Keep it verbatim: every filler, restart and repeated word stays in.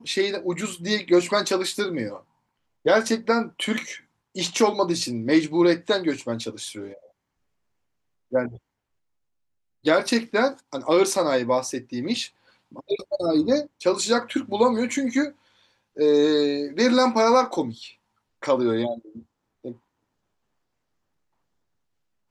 şeyde ucuz diye göçmen çalıştırmıyor. Gerçekten Türk işçi olmadığı için mecburiyetten göçmen çalıştırıyor yani. Yani gerçekten hani ağır sanayi bahsettiğim iş, ağır sanayide çalışacak Türk bulamıyor çünkü e, verilen paralar komik kalıyor yani.